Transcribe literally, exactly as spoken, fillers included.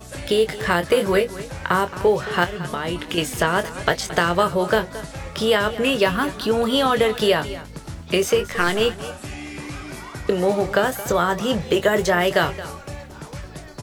Cake खाते हुए आपको हर बाइट के साथ पछतावा होगा कि आपने यहाँ क्यों ही ऑर्डर किया। इसे खाने मुंह का स्वाद ही बिगड़ जाएगा।